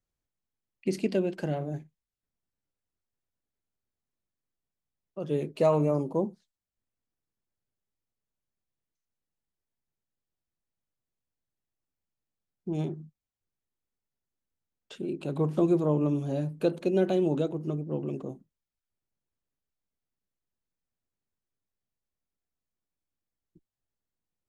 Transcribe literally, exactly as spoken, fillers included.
किसकी तबीयत खराब है? अरे क्या हो गया उनको? हम्म। ठीक है, घुटनों की प्रॉब्लम है। कित, कितना टाइम हो गया घुटनों की प्रॉब्लम को?